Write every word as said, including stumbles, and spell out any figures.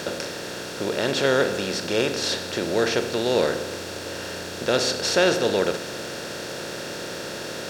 who enter these gates to worship the Lord. Thus says the Lord of